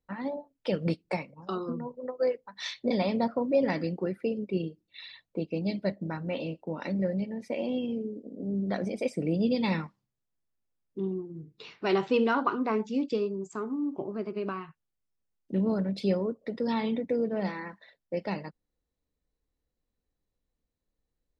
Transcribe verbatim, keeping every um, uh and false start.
Quá, kiểu, nghịch cảnh quá, Ừ. nó nó ghê quá. Nên là em đang không biết là đến cuối phim thì thì cái nhân vật bà mẹ của anh lớn ấy nó sẽ đạo diễn sẽ xử lý như thế nào. Ừ. Vậy là phim đó vẫn đang chiếu trên sóng của vê tê vê ba. Đúng rồi, nó chiếu từ thứ Hai đến thứ Tư thôi à. Với cả là